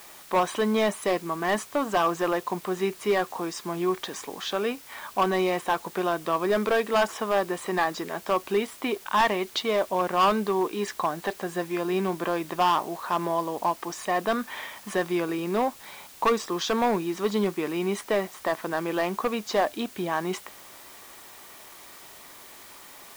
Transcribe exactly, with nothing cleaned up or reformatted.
Poslednje, sedmo mesto, zauzela je kompozicija koju smo juče slušali. Ona je sakupila dovoljan broj glasova da se nađe na top listi, a reč je o rondu iz koncerta za violinu broj dva u H-molu opus sedam za violinu, koju slušamo u izvođenju violiniste Stefana Milenkovića i pijaniste